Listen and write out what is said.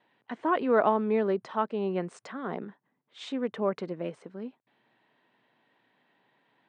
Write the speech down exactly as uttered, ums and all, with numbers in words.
I thought you were all merely talking against time, she retorted evasively.